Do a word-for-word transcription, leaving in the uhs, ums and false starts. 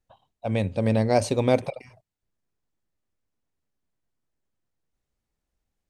También, también acá se come harta.